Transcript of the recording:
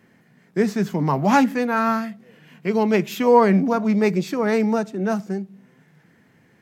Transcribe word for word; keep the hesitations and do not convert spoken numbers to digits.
This is for my wife and I. They're going to make sure, and what we making sure ain't much or nothing.